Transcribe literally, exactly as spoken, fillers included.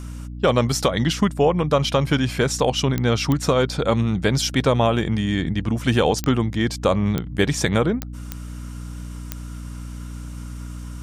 Ja, und dann bist du eingeschult worden und dann stand für dich fest, auch schon in der Schulzeit, ähm, wenn es später mal in die, in die berufliche Ausbildung geht, dann werde ich Sängerin?